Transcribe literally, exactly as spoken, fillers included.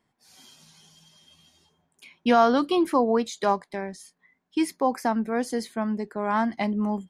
You are looking for witch doctors. He spoke some verses from the Koran and moved